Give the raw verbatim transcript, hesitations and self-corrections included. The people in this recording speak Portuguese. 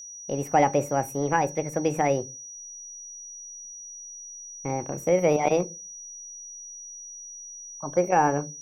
Ele escolhe a pessoa assim, vai, explica sobre isso aí. É, pra você ver, aí, complicado.